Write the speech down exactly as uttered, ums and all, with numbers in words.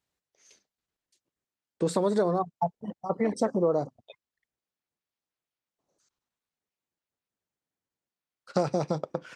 तो समझ रहे हो ना, काफी काफी अच्छा फील हो रहा है।